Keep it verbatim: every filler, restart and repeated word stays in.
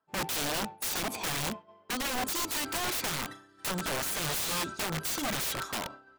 物质、钱财，无论积聚多少，终有丧失用尽的时候。